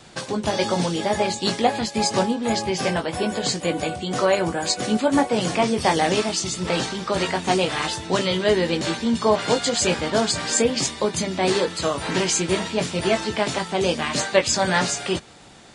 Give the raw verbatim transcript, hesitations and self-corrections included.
Junta de Comunidades y plazas disponibles desde novecientos setenta y cinco euros. Infórmate en calle Talavera sesenta y cinco de Cazalegas o en el nueve veinticinco, ochocientos setenta y dos, seiscientos ochenta y ocho. Residencia Geriátrica Cazalegas. Personas que